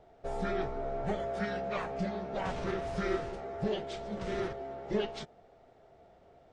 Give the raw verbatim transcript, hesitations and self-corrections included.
Não tem na tua P T, vou te fuder, vou te